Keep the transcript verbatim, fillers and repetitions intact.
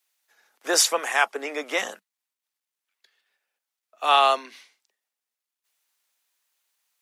this from happening again. Um,